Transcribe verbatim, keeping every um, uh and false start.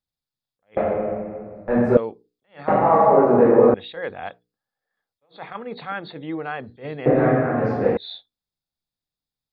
right? And so, man, how powerful is it that you're willing to share that? Also, how many times have you and I been in that kind of space?